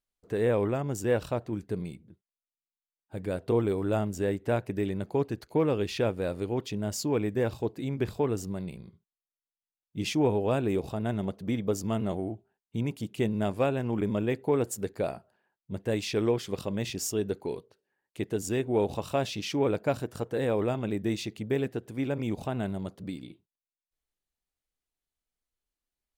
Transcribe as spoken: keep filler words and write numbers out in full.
תאי העולם הזה אחת ולתמיד. הגעתו לעולם זה הייתה כדי לנקות את כל הרשע והעבירות שנעשו על ידי החוטאים בכל הזמנים. ישוע הורה ליוחנן המטביל בזמן ההוא, הנה כי כן נאווה לנו למלא כל הצדקה, מתי שלוש וחמש עשרה דקות. קטע זה הוא ההוכחה שישוע לקח את חטאי העולם על ידי שקיבל את הטבילה מיוחנן המטביל.